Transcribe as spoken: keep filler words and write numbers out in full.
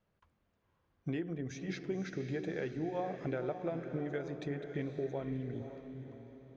Neben dem Skispringen studierte er Jura an der Lappland-Universität in Rovaniemi.